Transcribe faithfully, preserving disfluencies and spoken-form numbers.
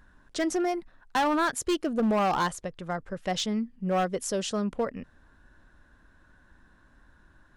Gentlemen, I will not speak of the moral aspect of our profession, nor of its social importance.